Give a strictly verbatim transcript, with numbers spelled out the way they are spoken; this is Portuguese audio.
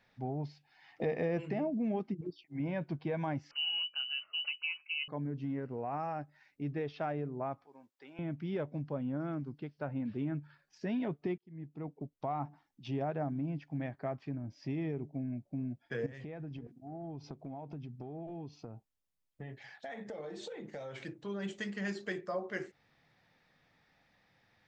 bolsa. É, é, tem Uhum. algum outro investimento que é mais colocar o meu dinheiro lá e deixar ele lá por um tempo, ir acompanhando o que está rendendo, sem eu ter que me preocupar diariamente com o mercado financeiro, com, com, com Tem. queda de bolsa, com alta de bolsa? Tem. É, então, é isso aí, cara. Acho que tudo a gente tem que respeitar o perfil